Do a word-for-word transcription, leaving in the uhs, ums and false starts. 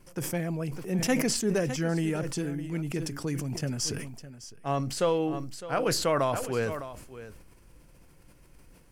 the family, and take us through that journey up to when you get to Cleveland, Tennessee. Um, so, um, so I always start off with